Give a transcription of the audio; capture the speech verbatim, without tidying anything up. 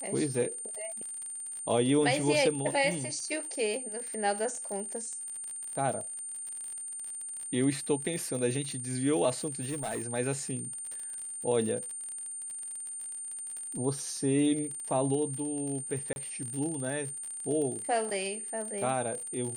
Acho Pois que. é. Aí onde Mas e aí, você você mora. vai Hum, assistir o quê, no final das contas? cara, eu estou pensando, a gente desviou o assunto demais, mas assim, olha, você falou do Perfect Blue, né? Pô, Falei, falei. cara, eu